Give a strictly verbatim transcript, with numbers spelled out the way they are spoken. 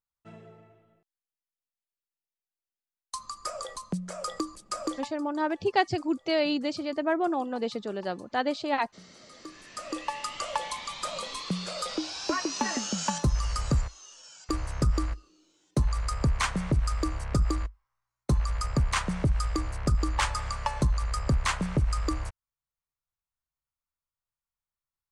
মানুষের মনে হবে ঠিক আছে ঘুরতে এই দেশে যেতে পারবো না অন্য দেশে চলে যাব, তাদের সেই